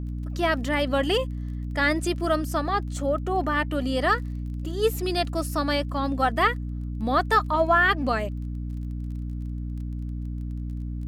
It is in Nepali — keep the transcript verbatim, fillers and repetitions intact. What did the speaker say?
क्याब ड्राइभरले काञ्चीपुरमसम्म छोटो बाटो लिएर तिस मिनेटको समय कम गर्दा म त अवाक भएँ।